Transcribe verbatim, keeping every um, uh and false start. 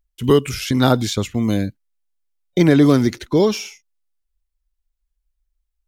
στην πρώτη του συνάντηση, ας πούμε, είναι λίγο ενδεικτικός.